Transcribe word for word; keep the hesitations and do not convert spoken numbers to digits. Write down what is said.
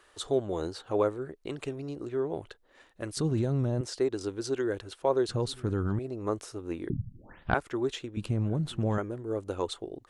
His home was, however, inconveniently remote, and so the young man stayed as a visitor at his father's house for the remaining months of the year, after which he became once more a member of the household.